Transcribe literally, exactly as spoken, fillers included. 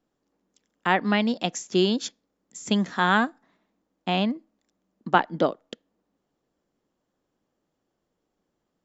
Armani Exchange Singha and Bardot